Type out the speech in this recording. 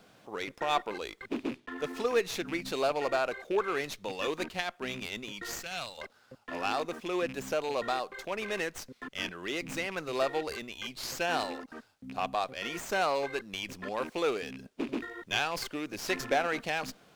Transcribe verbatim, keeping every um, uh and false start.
Operate properly. The fluid should reach a level about a quarter inch below the cap ring in each cell. Allow the fluid to settle about twenty minutes and re-examine the level in each cell. Top off any cell that needs more fluid. Now screw the six battery caps